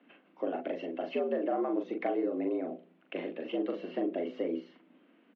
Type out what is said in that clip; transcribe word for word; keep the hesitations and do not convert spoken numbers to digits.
con la presentación del drama musical Idomeneo, que es el trescientos sesenta y seis,